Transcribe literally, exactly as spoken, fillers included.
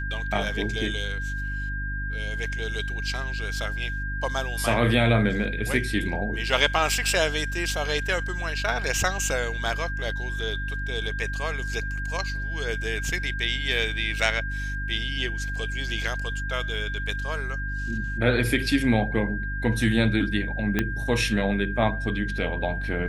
Donc, ah, avec, okay. le, le, euh, avec le, le taux de change, ça revient pas mal au même. Ça revient là, mais, mais effectivement. Oui. Mais j'aurais pensé que ça avait été, ça aurait été un peu moins cher, l'essence euh, au Maroc, là, à cause de tout euh, le pétrole. Là, vous êtes plus proche, vous, euh, de, tu sais, des pays, euh, des Ara- pays où se produisent des grands producteurs de, de pétrole, là. Ben, effectivement, comme, comme tu viens de le dire, on est proche, mais on n'est pas un producteur. Donc, euh,